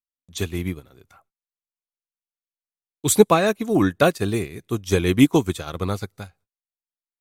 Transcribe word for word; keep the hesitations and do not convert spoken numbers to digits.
जलेबी बना देता। उसने पाया कि वो उल्टा चले तो जलेबी को विचार बना सकता है।